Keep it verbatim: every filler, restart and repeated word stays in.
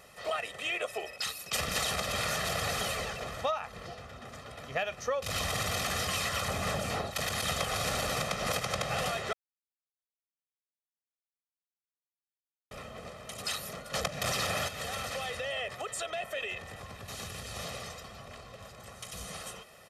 Bloody beautiful! Fuck! You had a trophy. Halfway there. Put some effort in.